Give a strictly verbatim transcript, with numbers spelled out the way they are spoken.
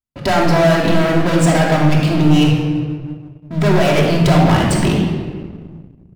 down to, you know, ways that our government can be the way that you don't want it to be.